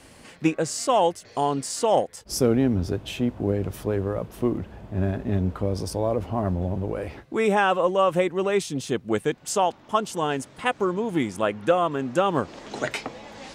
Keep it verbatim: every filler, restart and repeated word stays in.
The assault on salt. Sodium is a cheap way to flavor up food and, and cause us a lot of harm along the way. We have a love-hate relationship with it. Salt punchlines pepper movies like Dumb and Dumber. Quick,